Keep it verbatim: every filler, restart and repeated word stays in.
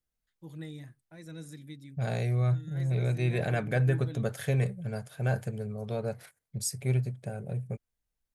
اغنيه، عايز انزل فيديو، ايوه آه، عايز ايوه، انزل دي, دي موقع انا من بجد كنت جوجل. بتخنق، انا اتخنقت من الموضوع ده، من السكيورتي بتاع الايفون.